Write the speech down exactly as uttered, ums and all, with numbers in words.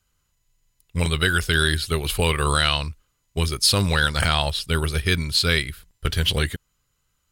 One of the bigger theories that was floated around was that somewhere in the house there was a hidden safe, potentially